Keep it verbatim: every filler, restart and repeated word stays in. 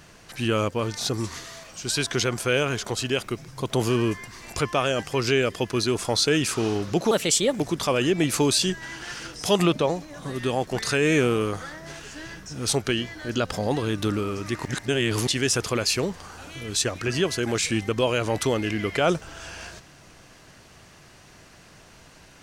Puis euh, je sais ce que j'aime faire et je considère que quand on veut préparer un projet à proposer aux Français, il faut beaucoup réfléchir, beaucoup travailler, mais il faut aussi prendre le temps de rencontrer euh, son pays et de l'apprendre et de le découvrir et cultiver cette relation. Euh, c'est un plaisir, vous savez, moi je suis d'abord et avant tout un élu local.